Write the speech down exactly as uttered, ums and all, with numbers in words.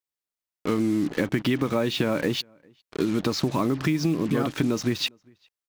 ähm, R P G-Bereich ja echt, wird das hoch angepriesen und ja. Leute finden das richtig